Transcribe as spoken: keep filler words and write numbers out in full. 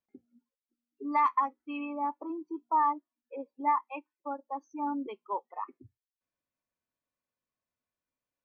La actividad principal es la exportación de copra.